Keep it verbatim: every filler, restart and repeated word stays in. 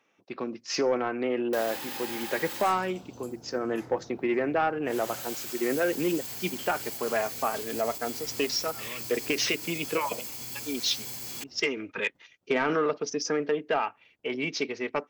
ti condiziona nel tipo di vita che fai, ti condiziona nel posto in cui devi andare, nella vacanza in cui devi andare, nelle attività che poi vai a fare nella vacanza stessa, perché se ti ritrovi amici di sempre che hanno la tua stessa mentalità e gli dici che sei fatto